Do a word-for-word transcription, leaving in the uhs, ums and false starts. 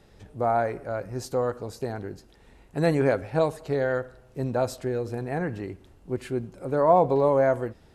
by uh, historical standards. And then you have healthcare, industrials, and energy, which would, they're all below average.